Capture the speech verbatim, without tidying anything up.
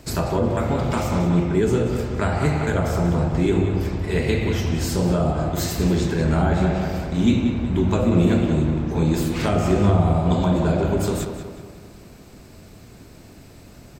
estatório para contratação de uma empresa para recuperação do aterro, é, reconstituição da, do sistema de drenagem e do pavimento, e com isso trazendo a normalidade da condição social.